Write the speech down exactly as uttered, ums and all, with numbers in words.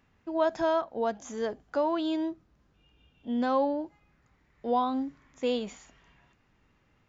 What was going no on this?